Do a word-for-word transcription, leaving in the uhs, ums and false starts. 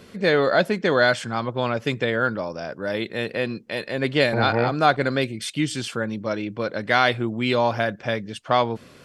They were, I think they were astronomical, and I think they earned all that, right? And and and, and again, mm-hmm. I, I'm not going to make excuses for anybody, but a guy who we all had pegged is probably